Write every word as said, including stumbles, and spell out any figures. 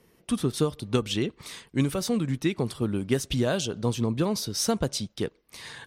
toutes sortes d'objets, une façon de lutter contre le gaspillage dans une ambiance sympathique.